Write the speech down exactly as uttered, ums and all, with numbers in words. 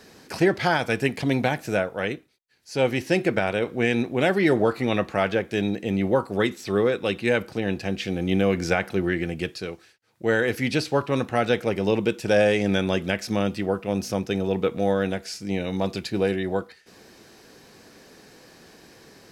clear path, I think, coming back to that, right? So if you think about it, when whenever you're working on a project and, and you work right through it, like you have clear intention and you know exactly where you're going to get to. Where if you just worked on a project like a little bit today and then like next month you worked on something a little bit more and next, you know, month or two later you work.